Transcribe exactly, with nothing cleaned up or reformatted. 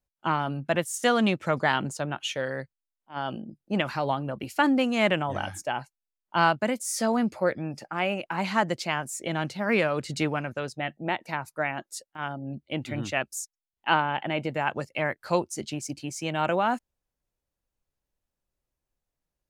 Um, but it's still a new program, so I'm not sure, um, you know, how long they'll be funding it and all yeah. that stuff. Uh, but it's so important. I, I had the chance in Ontario to do one of those Met, Metcalf grant um, internships. Mm-hmm. Uh, and I did that with Eric Coates at G C T C in Ottawa.